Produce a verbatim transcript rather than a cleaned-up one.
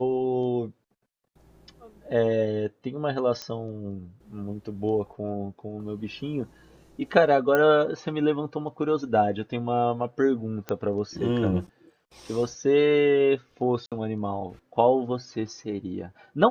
eu é, tenho uma relação muito boa com, com o meu bichinho. E, cara, agora você me levantou uma curiosidade. Eu tenho uma, uma pergunta pra você, hum. cara. Se você fosse um animal, qual você seria? Não